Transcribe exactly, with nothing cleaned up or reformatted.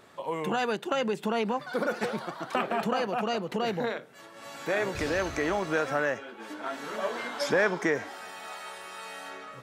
어휴. 드라이버, 드라이버에서 드라이버? 드라이버, 드라이버, 드라이버. 내가 해볼게, 내가 해볼게. 이런 것도 내가 잘해. 내가 해볼게.